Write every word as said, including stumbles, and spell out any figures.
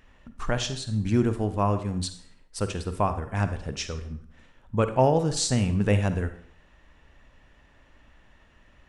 precious and beautiful volumes such as the Father Abbot had showed him. But all the same, they had their